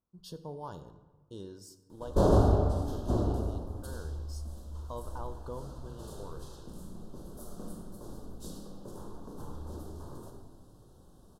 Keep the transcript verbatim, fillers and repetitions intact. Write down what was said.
Chipewyan is like the Canadian prairies of Algonquian origin.